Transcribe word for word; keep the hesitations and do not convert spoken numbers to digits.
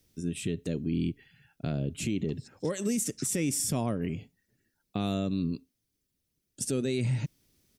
the shit that we uh, cheated, or at least say sorry. Um, so they